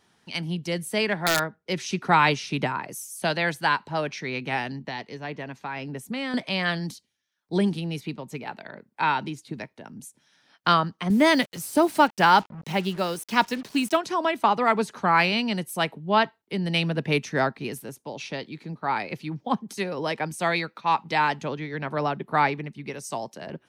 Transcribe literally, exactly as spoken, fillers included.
And he did say to her, if she cries, she dies. So there's that poetry again that is identifying this man and linking these people together, uh, these two victims. Um, and then so fucked up, Peggy goes, Captain, please don't tell my father I was crying. And it's like, what in the name of the patriarchy is this bullshit? You can cry if you want to. Like, I'm sorry your cop dad told you you're never allowed to cry even if you get assaulted.